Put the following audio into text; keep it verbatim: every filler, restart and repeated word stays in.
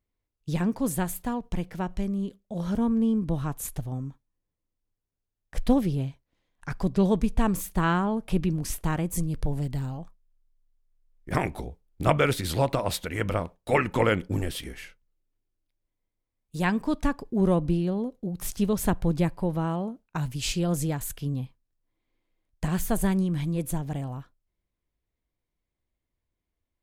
Janko zastal prekvapený ohromným bohatstvom. Kto vie, ako dlho by tam stál, keby mu starec nepovedal. Janko, naber si zlata a striebra, koľko len unesieš. Janko tak urobil, úctivo sa poďakoval a vyšiel z jaskyne. Tá sa za ním hneď zavrela.